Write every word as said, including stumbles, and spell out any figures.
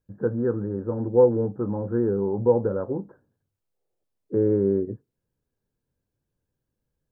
c'est-à-dire les endroits où on peut manger au bord de la route. Et